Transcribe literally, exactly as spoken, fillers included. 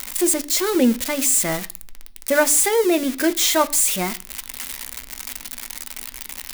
This is a charming place, sir. There are so many good shops here.